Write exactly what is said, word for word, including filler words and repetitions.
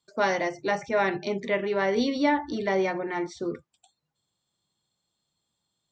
cuadras, las que van entre Rivadavia y la Diagonal Sur.